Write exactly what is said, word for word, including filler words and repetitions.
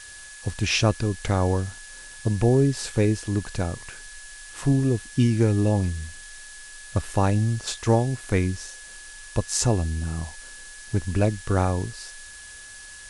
of the shuttle tower, a boy's face looked out, full of eager longing. A fine, strong face, but sullen now, with black brows,